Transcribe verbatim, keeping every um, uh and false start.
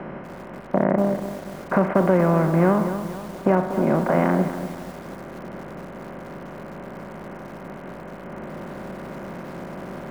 Ee, kafada yormuyor, yapmıyor da yani.